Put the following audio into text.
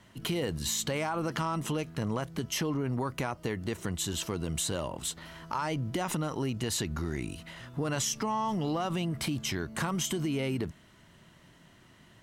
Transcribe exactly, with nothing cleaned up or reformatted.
Kids, stay out of the conflict and let the children work out their differences for themselves. I definitely disagree. When a strong, loving teacher comes to the aid of